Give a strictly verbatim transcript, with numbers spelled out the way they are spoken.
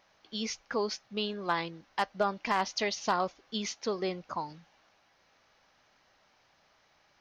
East Coast Main Line at Doncaster South east to Lincoln.